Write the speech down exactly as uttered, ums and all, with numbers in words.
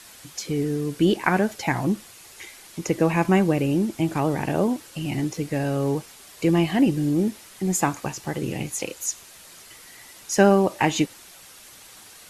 to be out of town and to go have my wedding in Colorado and to go do my honeymoon in the southwest part of the United States. So as you